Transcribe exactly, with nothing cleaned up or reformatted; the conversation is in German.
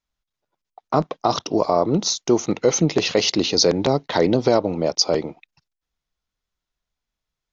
Ab acht Uhr abends dürfen öffentlich-rechtliche Sender keine Werbung mehr zeigen.